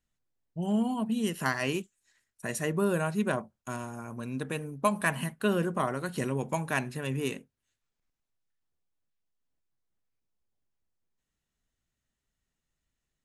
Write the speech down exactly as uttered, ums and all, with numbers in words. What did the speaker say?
อ๋อพี่สายสายไซเบอร์เนาะที่แบบอ่าเหมือนจะเป็นป้องกันแฮกเกอร์หรือเปล่าแล้วก็เขียนระบบป้องกันใช่ไหมพี่